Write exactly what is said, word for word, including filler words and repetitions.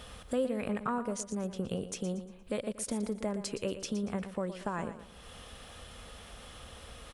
Later in August nineteen eighteen, it extended them to eighteen and forty-five.